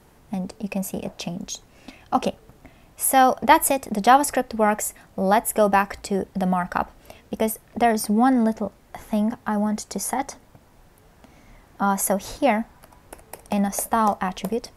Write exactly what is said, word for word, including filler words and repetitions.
and you can see it changed. Okay, so that's it. The JavaScript works. Let's go back to the markup, because there's one little thing I want to set. Uh, so here in a style attribute,